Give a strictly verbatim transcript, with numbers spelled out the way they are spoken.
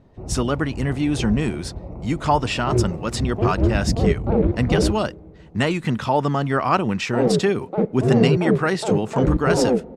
Celebrity interviews or news, you call the shots on what's in your podcast queue. And guess what? Now you can call them on your auto insurance too with the Name Your Price tool from Progressive.